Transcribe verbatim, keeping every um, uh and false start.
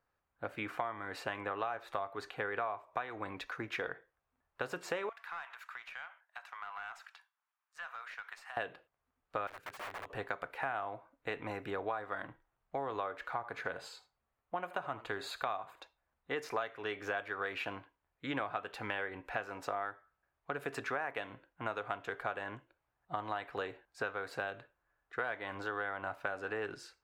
A few farmers saying their livestock was carried off by a winged creature. Does it say what kind of creature? Ethramel asked. Zevo shook his head. But if it's able to pick up a cow, it may be a wyvern, or a large cockatrice. One of the hunters scoffed. It's likely exaggeration. You know how the Temerian peasants are. What if it's a dragon? Another hunter cut in. Unlikely, Zevo said. Dragons are rare enough as it is.